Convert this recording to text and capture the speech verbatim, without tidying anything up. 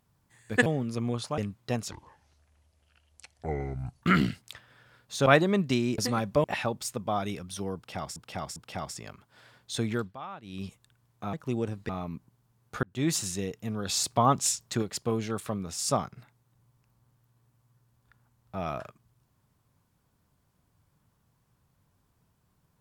The bones are most likely denser. Um. So vitamin D is my bone helps the body absorb calcium. calcium, calcium. So your body uh, likely would have been, um, produces it in response to exposure from the sun. Uh.